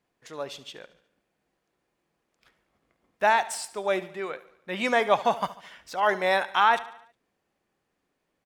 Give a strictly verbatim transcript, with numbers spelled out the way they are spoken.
relationship. That's the way to do it. Now you may go, oh, sorry man, I